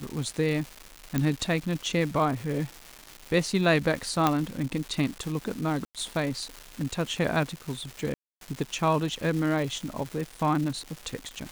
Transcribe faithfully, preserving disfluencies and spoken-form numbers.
but was there, and had taken a chair by her. Bessie lay back silent and content to look at Margaret's face and touch her articles of dress with the childish admiration of their fineness of texture.